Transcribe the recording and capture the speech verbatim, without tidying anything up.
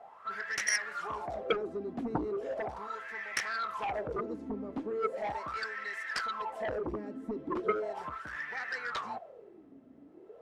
Living now is Rose two thousand ten. I grew it from my mom's, I don't do this for my friends. Had an illness, from the terror God said begin. While they are deep